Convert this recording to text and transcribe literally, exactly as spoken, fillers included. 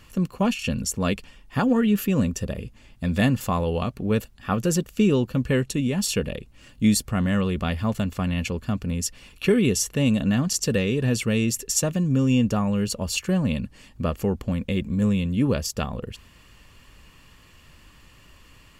them questions like, how are you feeling today? And then follow up with, how does it feel compared to yesterday? Used primarily by health and financial companies, Curious Thing announced today it has raised seven million dollars Australian, about four point eight million U S dollars.